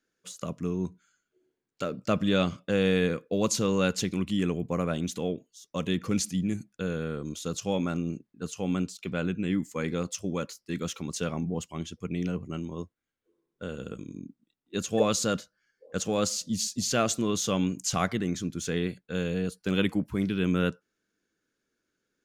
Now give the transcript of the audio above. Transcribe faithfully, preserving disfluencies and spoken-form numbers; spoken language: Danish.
der er blevet, der, der bliver øh, overtaget af teknologi eller robotter hver eneste år, og det er kun stigende, øh, så jeg tror, man, jeg tror, man skal være lidt naiv for ikke at tro, at det ikke også kommer til at ramme vores branche på den ene eller på den anden måde. Øh, jeg tror også, at jeg tror også, is- især sådan noget som targeting, som du sagde, øh, det er en rigtig god pointe det med, at